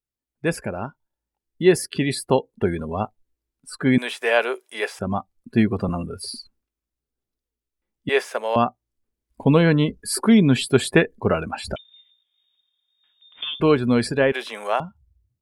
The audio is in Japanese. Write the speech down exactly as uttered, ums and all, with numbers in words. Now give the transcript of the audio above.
ですから、イエス・キリストというのは、救い主であるイエス様ということなのです。イエス様は、この世に救い主として来られました。当時のイスラエル人は、